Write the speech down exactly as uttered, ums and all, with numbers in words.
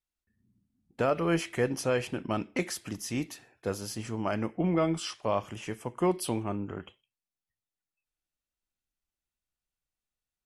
Dadurch kennzeichnet man explizit, dass es sich um eine umgangssprachliche Verkürzung handelt.